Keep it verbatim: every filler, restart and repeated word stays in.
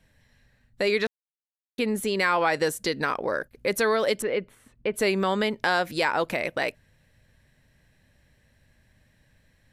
that you're just, you can see now why this did not work. It's a real, it's, it's, it's a moment of, yeah, okay, like,